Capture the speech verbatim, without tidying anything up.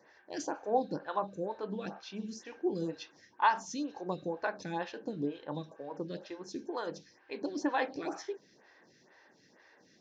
Essa conta é uma conta do ativo circulante, assim como a conta caixa também é uma conta do ativo circulante. Então você vai classificar